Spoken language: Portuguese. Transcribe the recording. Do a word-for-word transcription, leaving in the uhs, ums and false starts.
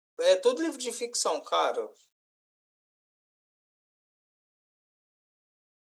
É todo livro de ficção, cara.